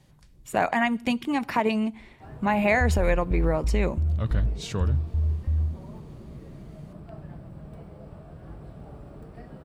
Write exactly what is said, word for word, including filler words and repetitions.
So, and I'm thinking of cutting my hair so it'll be real too. Okay, shorter.